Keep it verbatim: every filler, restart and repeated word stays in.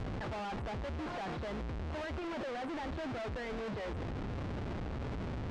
While at Suffolk Construction, working with a residential broker in New Jersey.